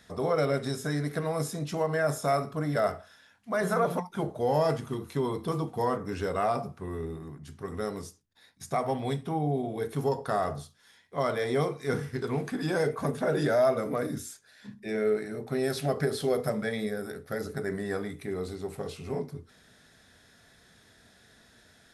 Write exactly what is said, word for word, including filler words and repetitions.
ela disse a ele que não se sentiu ameaçado por I A. Mas ela falou Uhum. que o código, que o- todo o código gerado por- de programas estava muito equivocados. Olha, eu, eu, eu não queria contrariá-la, mas eu, eu conheço uma pessoa também eh, que faz academia ali, que às vezes eu faço junto,